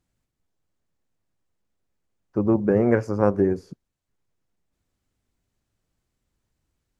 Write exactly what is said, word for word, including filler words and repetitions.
Tudo bem, graças a Deus.